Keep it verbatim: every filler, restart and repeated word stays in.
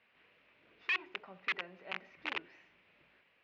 She has the confidence and the skills.